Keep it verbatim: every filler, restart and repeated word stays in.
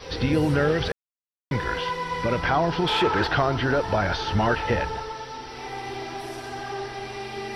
steel nerves and fingers, but a powerful ship is conjured up by a smart head.